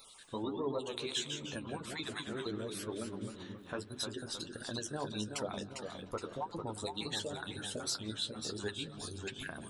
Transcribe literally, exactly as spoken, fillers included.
A liberal education and more freedom early for women has been suggested and is now being tried, but the problem of the English language is a deep one in Japan.